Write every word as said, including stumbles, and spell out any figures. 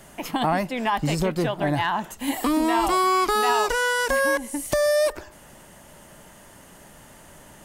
All right? Do not you take your to, children out. No, no.